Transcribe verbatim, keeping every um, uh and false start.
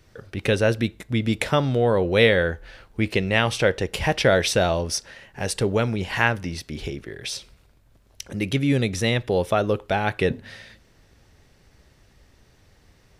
because as be, we become more aware, we can now start to catch ourselves as to when we have these behaviors. And to give you an example, if I look back at